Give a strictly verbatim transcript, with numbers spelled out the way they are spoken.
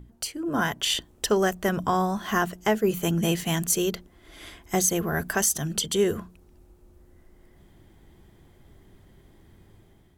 too much to let them all have everything they fancied, as they were accustomed to do.